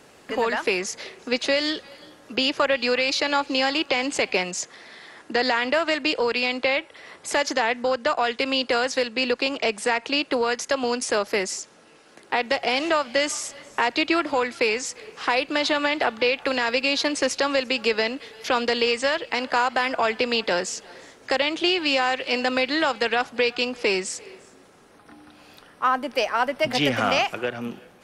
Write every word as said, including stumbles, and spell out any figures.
hold phase, which will be for a duration of nearly ten seconds. The lander will be oriented such that both the altimeters will be looking exactly towards the moon's surface. At the end of this attitude hold phase, height measurement update to navigation system will be given from the laser and car band altimeters. Currently, we are in the middle of the rough braking phase. Aditya, Aditya ji हाँ, अगर हम